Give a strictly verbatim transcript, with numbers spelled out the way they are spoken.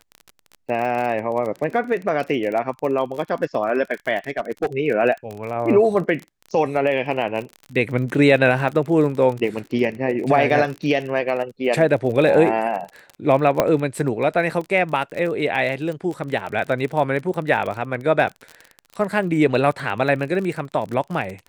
ใช่เพราะว่าแบบมันก็เป็นปกติอยู่แล้วครับคนเรามันก็ชอบไปสอนอะไรแปลกๆให้กับไอ้พวกนี้อยู่แล้วแหละผมเราไม่รู้มันเป็นโซนอะไรกันขนาดนั้นเด็กมันเกรียนนะครับต้องพูดตรงเด็กมันเกรียนใช่ๆใช่วัยครับกำลังเกรียนวัยกำลังเกรียนใช่แต่ผมก็เลยอ่าเอ้ยยอมรับว่าเออมันสนุกแล้วตอนนี้เขาแก้บั๊กเอเอไอเรื่องพูดคำหยาบแล้วตอนนี้พอมันไม่พูดคำหยาบอะครับมันก็แบบค่อนข้างดีอะเหมือนเราถามอะไรมันก็ได้มีคำตอบล็อกใหม่